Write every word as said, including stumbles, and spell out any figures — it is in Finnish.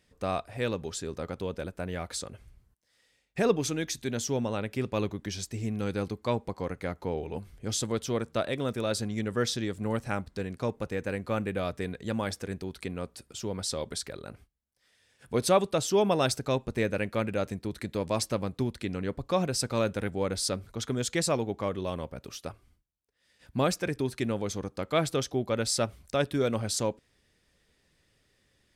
Helbusilta, joka tuo teille tämän jakson. Helbus on yksityinen suomalainen kilpailukykyisesti hinnoiteltu kauppakorkeakoulu, jossa voit suorittaa englantilaisen University of Northamptonin kauppatieteiden kandidaatin ja maisterin tutkinnot Suomessa opiskellen. Voit saavuttaa suomalaista kauppatieteiden kandidaatin tutkintoa vastaavan tutkinnon jopa kahdessa kalenterivuodessa, koska myös kesälukukaudella on opetusta. Maisteritutkinnon voi suorittaa kaksitoista kuukaudessa tai työn ohessa op-